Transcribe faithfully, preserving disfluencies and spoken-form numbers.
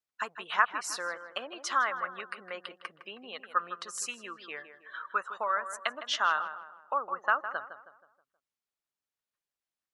I'd be happy, sir, at any time when you can make it convenient for me to see you here, with Horace and the child, or without them.